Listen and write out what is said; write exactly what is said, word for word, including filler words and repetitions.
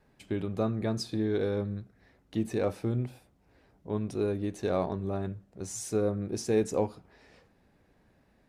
gespielt und dann ganz viel ähm, G T A fünf und äh, G T A Online. Es ist, ähm, ist ja jetzt auch